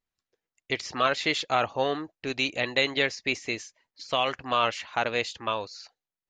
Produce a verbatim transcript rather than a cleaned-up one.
Its marshes are home to the endangered species salt marsh harvest mouse.